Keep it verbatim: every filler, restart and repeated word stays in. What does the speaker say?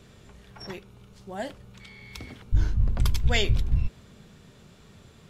Wait, what? Wait.